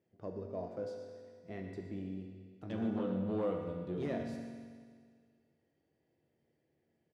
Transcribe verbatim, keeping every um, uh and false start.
public office and to be a and member. We want more of them doing yes. this.